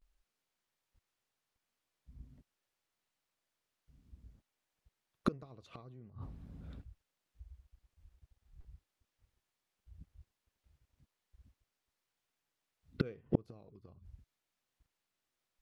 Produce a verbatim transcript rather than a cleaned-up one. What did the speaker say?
更大的差距吗？对，我知道，我知道。